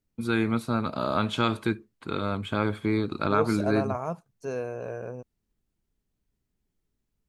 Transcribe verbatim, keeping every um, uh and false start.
زي مثلا انشارتد، مش عارف ايه الالعاب بص اللي زي انا دي. لعبت